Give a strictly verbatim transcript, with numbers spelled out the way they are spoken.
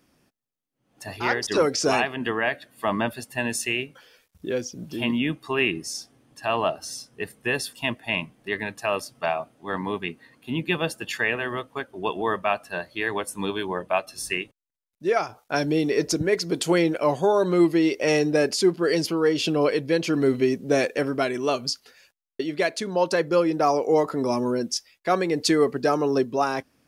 Tahir, I'm so excited. Live and direct from Memphis, Tennessee. Yes, indeed. Can you please tell us if this campaign that you're going to tell us about, we're a movie, can you give us the trailer real quick? What we're about to hear? What's the movie we're about to see? Yeah, I mean, it's a mix between a horror movie and that super inspirational adventure movie that everybody loves. You've got two multi-billion dollar oil conglomerates coming into a predominantly black